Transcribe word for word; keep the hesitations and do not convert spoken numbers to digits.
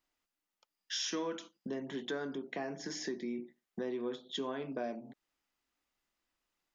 Short then returned to Kansas City, where he was joined by